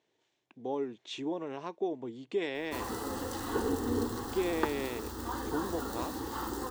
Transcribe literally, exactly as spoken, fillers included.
뭘 지원을 하고 뭐 이게 이게 좋은 건가?